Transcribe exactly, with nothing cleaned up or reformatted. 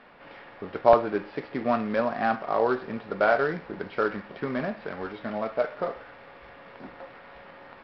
We've deposited sixty-one milliamp hours into the battery. We've been charging for two minutes, and we're just going to let that cook.